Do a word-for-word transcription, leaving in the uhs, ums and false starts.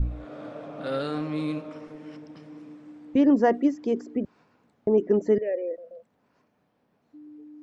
Аминь. Фильм «Записки экспедиционной канцелярии».